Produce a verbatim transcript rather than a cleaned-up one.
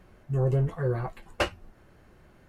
northern Iraq.